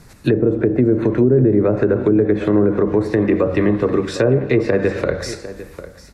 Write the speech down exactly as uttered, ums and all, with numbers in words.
le prospettive future derivate da quelle che sono le proposte in dibattimento a Bruxelles e i side effects.